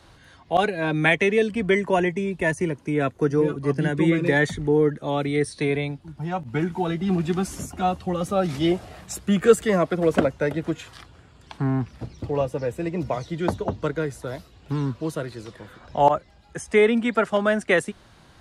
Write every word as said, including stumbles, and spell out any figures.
और material uh, की build quality कैसी लगती है आपको, जो जितना भी तो डैशबोर्ड और ये स्टीयरिंग? भैया बिल्ड क्वालिटी मुझे बस इसका थोड़ा सा ये स्पीकर्स के यहाँ पे थोड़ा सा लगता है कि कुछ थोड़ा सा वैसे, लेकिन बाकी जो इसका ऊपर का हिस्सा है वो सारी चीजें परफेक्ट। और स्टीयरिंग की परफॉर्मेंस कैसी?